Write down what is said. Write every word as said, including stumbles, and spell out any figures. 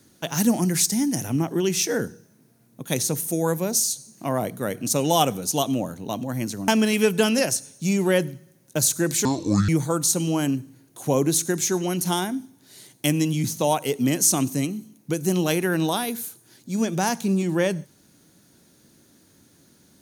I don't understand that. I'm not really sure. Okay, so four of us. All right, great. And so a lot of us, a lot more, a lot more hands are going. How many of you have done this? You read a scripture, you heard someone quote a scripture one time, and then you thought it meant something, but then later in life, you went back and you read